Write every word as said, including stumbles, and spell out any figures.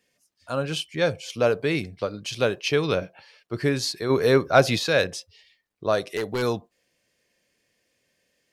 and I just yeah, just let it be, like just let it chill there, because it, it as you said, like it will